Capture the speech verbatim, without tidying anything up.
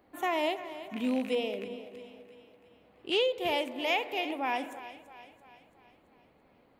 Answer है blue whale. It has black and white